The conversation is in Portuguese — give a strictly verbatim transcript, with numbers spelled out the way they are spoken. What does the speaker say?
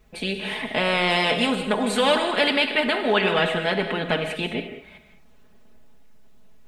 É, e o, o Zoro, ele meio que perdeu um olho, eu acho, né? Depois do time skip.